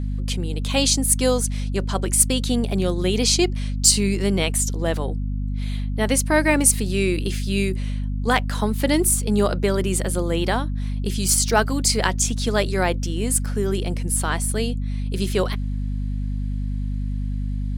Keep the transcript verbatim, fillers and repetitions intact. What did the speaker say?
communication skills, your public speaking, and your leadership to the next level. Now, this program is for you if you lack confidence in your abilities as a leader, if you struggle to articulate your ideas clearly and concisely, if you feel